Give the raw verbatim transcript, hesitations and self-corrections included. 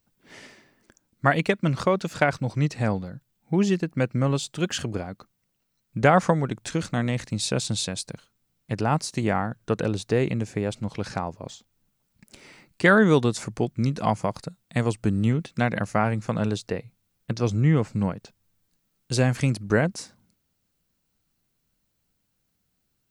Maar ik heb mijn grote vraag nog niet helder. Hoe zit het met Mullis' drugsgebruik? Daarvoor moet ik terug naar negentien zesenzestig, het laatste jaar dat L S D in de V S nog legaal was. Carrie wilde het verbod niet afwachten en was benieuwd naar de ervaring van L S D. Het was nu of nooit. Zijn vriend Brad